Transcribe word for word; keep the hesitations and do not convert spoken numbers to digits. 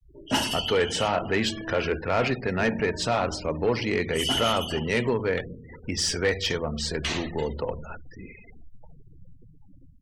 a to je car, da isto kaže, tražite najprije carstva Božijega i pravde njegove i sve će vam se drugo dodati.